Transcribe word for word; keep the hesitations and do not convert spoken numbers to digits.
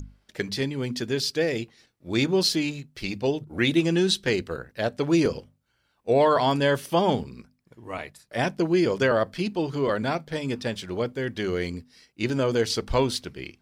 Continuing to this day, we will see people reading a newspaper at the wheel or on their phone. Right. At the wheel. There are people who are not paying attention to what they're doing, even though they're supposed to be.